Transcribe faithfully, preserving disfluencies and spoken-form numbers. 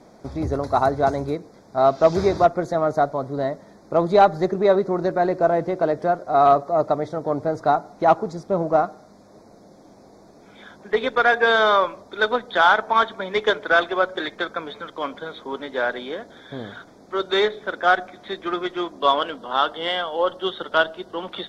दूसरी जिलों का हाल जानेंगे। प्रभु जी एक बार फिर से हमारे साथ मौजूद हैं। प्रभु जी, आप जिक्र भी अभी थोड़ी देर पहले कर रहे थे कलेक्टर कमिश्नर कॉन्फ्रेंस का, क्या कुछ इसमें होगा? देखिए पराग, लगभग चार पांच महीने के अंतराल के बाद कलेक्टर कमिश्नर कॉन्फ्रेंस होने जा रही है। प्रदेश सरकार से जुड़े हुए जो बावन विभाग हैं और जो सरकार की प्रमुख